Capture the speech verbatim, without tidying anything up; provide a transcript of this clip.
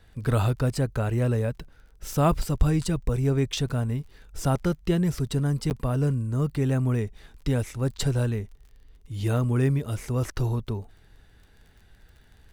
ग्राहकाच्या कार्यालयात साफसफाईच्या पर्यवेक्षकाने सातत्याने सूचनांचे पालन न केल्यामुळे ते अस्वच्छ झाले, यामुळे मी अस्वस्थ होतो.